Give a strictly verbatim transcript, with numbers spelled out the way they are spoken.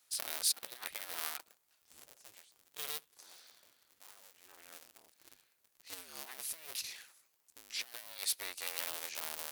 So that's something I hear a lot. That's interesting. Mm-hmm. You know, I think, generally speaking, you know, the genre